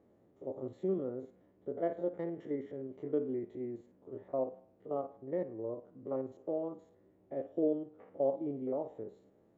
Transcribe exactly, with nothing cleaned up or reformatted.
For consumers, the better penetration capabilities could help plug network blind spots at home or in the office.